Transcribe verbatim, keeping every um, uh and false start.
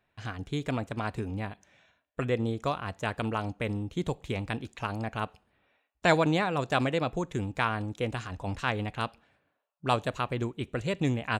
อาหารที่กำลังจะมาถึงเนี่ยประเด็นนี้ก็อาจจะกำลังเป็นที่ถกเถียงกันอีกครั้งนะครับแต่วันนี้เราจะไม่ได้มาพูดถึงการเกณฑ์ทหารของไทยนะครับเราจะพาไปดูอีกประเทศหนึ่งในอา